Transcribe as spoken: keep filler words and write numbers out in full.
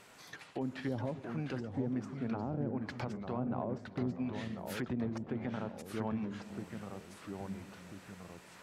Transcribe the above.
Und wir hoffen, dass wir Missionare und Pastoren ausbilden für die nächste Generation.